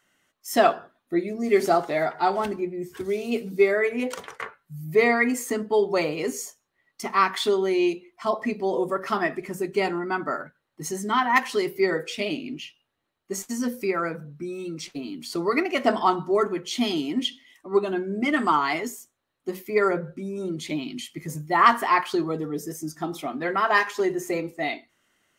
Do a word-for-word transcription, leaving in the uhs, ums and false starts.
So for you leaders out there, I want to give you three very, very simple ways to actually help people overcome it. Because again, remember, this is not actually a fear of change. This is a fear of being changed. So we're going to get them on board with change, and we're going to minimize the fear of being changed, because that's actually where the resistance comes from. They're not actually the same thing.